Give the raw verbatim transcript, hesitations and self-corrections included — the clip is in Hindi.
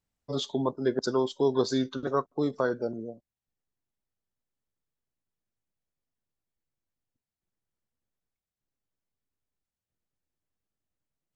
उसको मत लेके चलो, उसको घसीटने का कोई फायदा नहीं है।